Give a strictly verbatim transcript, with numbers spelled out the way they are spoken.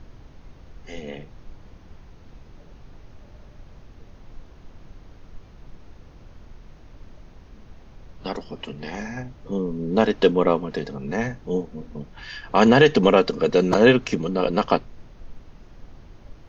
えー、なるほどね。うん、慣れてもらうまでだね。うんうんうん。あ、慣れてもらうとか、だ慣れる気もな、なかっ